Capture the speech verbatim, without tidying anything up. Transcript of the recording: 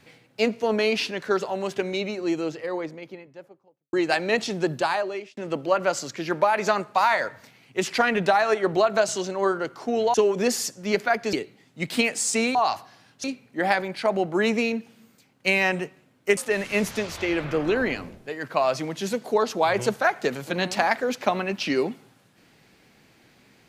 Inflammation occurs almost immediately, those airways, making it difficult to breathe. I mentioned the dilation of the blood vessels because your body's on fire. It's trying to dilate your blood vessels in order to cool off. So this, the effect is you can't see off. You're having trouble breathing, and it's an instant state of delirium that you're causing, which is, of course, why it's effective. If an attacker's coming at you,